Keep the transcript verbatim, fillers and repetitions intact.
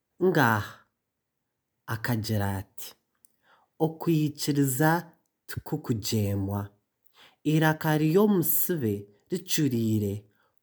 ngaha akagira ati okwiyikiriza tikukujeemwa iraka ry'omusibe ricuriire